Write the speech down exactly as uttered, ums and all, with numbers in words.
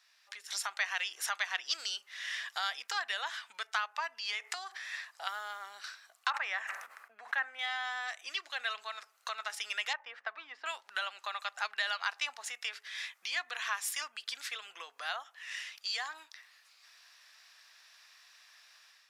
Peter sampai hari sampai hari ini uh, itu adalah betapa dia itu uh, apa ya, bukannya ini bukan dalam konotasi negatif, tapi justru dalam konot dalam arti yang positif. Dia berhasil bikin film global yang